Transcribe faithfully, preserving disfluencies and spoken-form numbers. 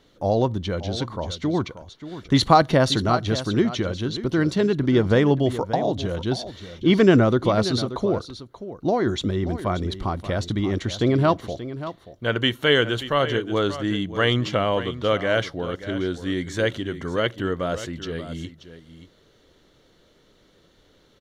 all of the judges, across, the judges Georgia. across Georgia. These podcasts These are not podcasts just for new judges, but they're intended to be available for all judges, even in other classes of court. Lawyers may even find these podcasts to be interesting and helpful. Now, to be fair, this project was the brainchild of Doug Ashworth, who is the executive director of I C J E.